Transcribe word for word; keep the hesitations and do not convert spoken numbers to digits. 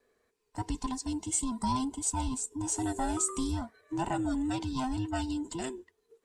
Capítulos veinticinco y veintiséis de Soledad Estío, de Ramón María del Valle Inclán.